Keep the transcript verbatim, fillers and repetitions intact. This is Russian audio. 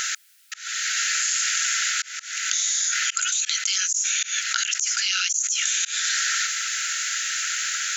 Грустный дэнс, артик и Асти.